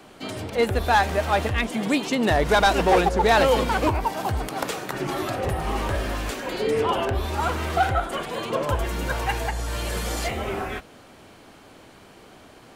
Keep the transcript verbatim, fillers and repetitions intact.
is the fact that I can actually reach in there, grab out the ball into reality.